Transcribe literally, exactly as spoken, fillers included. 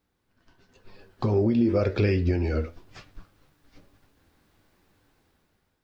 Con Willie Barclay júnior